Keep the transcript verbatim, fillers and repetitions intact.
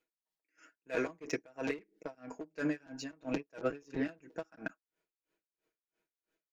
La langue était parlée par un groupe d'Amérindiens dans l'État brésilien du Paraná.